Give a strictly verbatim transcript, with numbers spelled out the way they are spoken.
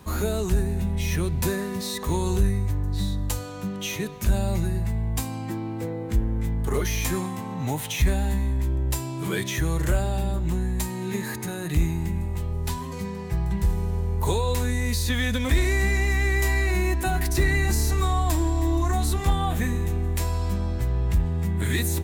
Слухали, що десь колись читали, про що мовчають вечорами ліхтарі. Колись від мрій так тісно у розмові, від